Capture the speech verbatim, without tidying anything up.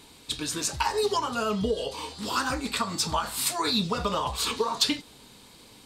business and you want to learn more, why don't you come to my free webinar where I'll teach